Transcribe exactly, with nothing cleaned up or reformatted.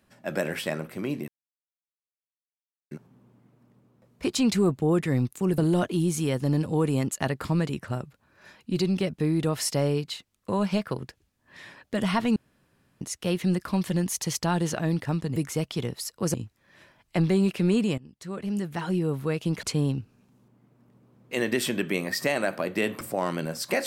a better stand-up comedian. Pitching to a boardroom full of a lot easier than an audience at a comedy club. You didn't get booed off stage or heckled. But having gave him the confidence to start his own company of executives, and being a comedian taught him the value of working team. In addition to being a stand-up, I did perform in a sketch